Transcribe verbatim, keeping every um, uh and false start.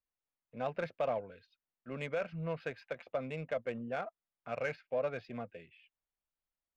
En altres paraules, l'univers no s'està expandint cap enllà a res fora de si mateix.